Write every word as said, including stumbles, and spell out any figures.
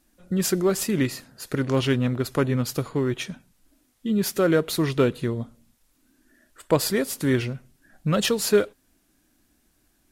не согласились с предложением господина Стаховича и не стали обсуждать его. Впоследствии же начался